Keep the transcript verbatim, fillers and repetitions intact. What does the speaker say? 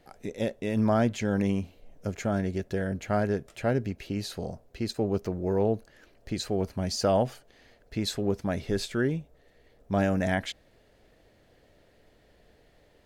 in my journey of trying to get there and try to try to be peaceful, peaceful with the world, peaceful with myself, peaceful with my history, my own action.